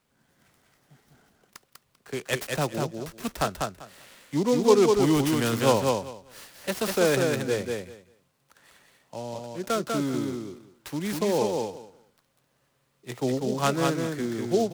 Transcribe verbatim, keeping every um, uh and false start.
그 애타고 풋한 이런 거를 보여주면서 했었어야 했는데 어 일단 그 둘이서 이렇게 오고 가는 그 호흡